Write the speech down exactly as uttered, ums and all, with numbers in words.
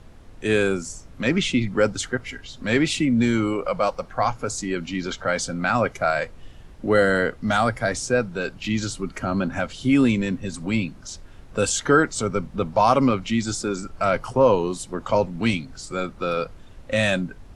is maybe she read the scriptures. Maybe she knew about the prophecy of Jesus Christ in Malachi, where Malachi said that Jesus would come and have healing in his wings. The skirts or the, the bottom of Jesus's uh, clothes were called wings. The, the, and